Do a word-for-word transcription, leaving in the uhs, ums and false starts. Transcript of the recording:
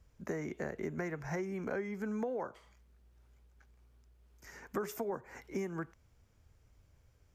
they uh, it made them hate him even more. Verse four, in return,